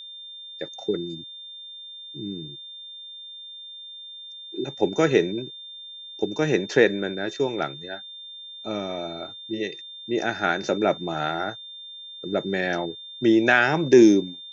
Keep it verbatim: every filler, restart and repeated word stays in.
จากคนอืมแล้วผมก็เห็นผมก็เห็นเทรนด์มันนะช่วงหลังเนี้ยเอ่อมีมีอาหารสำหรับหมาสำหรับแมวมีน้ำดื่ม